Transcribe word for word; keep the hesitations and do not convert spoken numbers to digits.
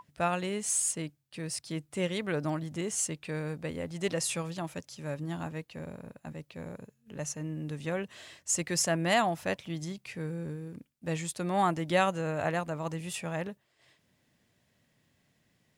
Parler, c'est que ce qui est terrible dans l'idée, c'est que bah, y a l'idée de la survie en fait qui va venir avec euh, avec euh, la scène de viol. C'est que sa mère en fait lui dit que bah, justement un des gardes a l'air d'avoir des vues sur elle.